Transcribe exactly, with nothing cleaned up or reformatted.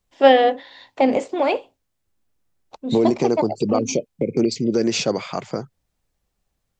فكان اسمه ايه؟ مش بقول لك فاكرة انا كان كنت اسمه بعشق ايه. كرتون اسمه داني الشبح، عارفه؟